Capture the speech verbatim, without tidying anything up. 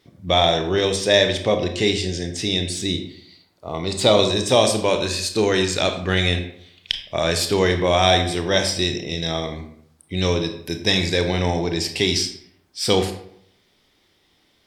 by Real Savage Publications and T M C. Um, it tells it talks about this story, his upbringing, uh, his story about how he was arrested, and um, you know the, the things that went on with his case. So